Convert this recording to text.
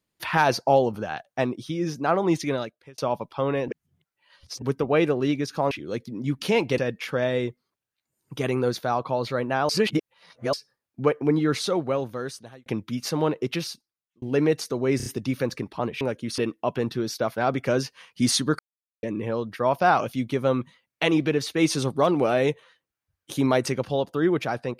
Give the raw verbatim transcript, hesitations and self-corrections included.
has all of that. And he's not only is he going to like piss off opponent with the way the league is calling you, like you can't get Ed Trey getting those foul calls right now. When you're so well versed in how you can beat someone, it just limits the ways the defense can punish. Like you said, up into his stuff now because he's super and he'll draw foul. If you give him any bit of space as a runway, he might take a pull up three, which I think